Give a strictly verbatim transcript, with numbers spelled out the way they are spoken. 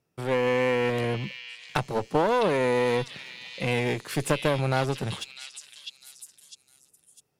ואפרופו קפיצת האמונה הזאת, אני חושב